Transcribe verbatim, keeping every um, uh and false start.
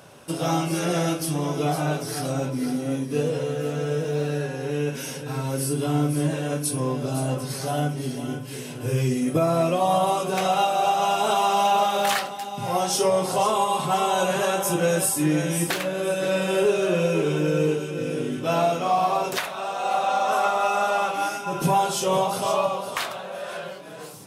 غم تو قد خمیده، از غم تو قد خمیده. ای برادر پاشو خواهرت رسیده، ای برادر پاشو خواهرت